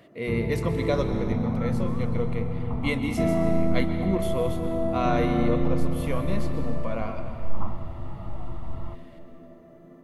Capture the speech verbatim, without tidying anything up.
Eh, es complicado competir contra eso. Yo creo que, bien dices, eh, hay cursos, hay otras opciones como para